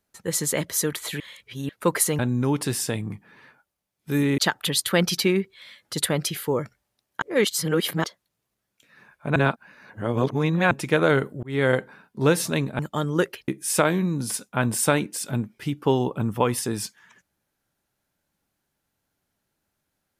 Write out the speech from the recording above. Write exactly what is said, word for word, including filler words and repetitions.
This is episode three, focusing and noticing the chapters twenty-two to twenty-four. And uh, when we together, we are listening on look sounds and sights and people and voices